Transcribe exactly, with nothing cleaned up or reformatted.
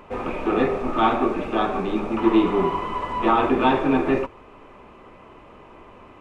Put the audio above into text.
Zur rechten Fahrt durch die starke Nebenbewegung. Der alte greift an der Fest